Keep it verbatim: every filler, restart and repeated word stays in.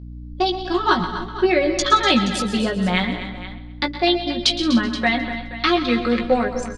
Thank God, we're in time, said the young man. And thank you too, my friend, and your good horse.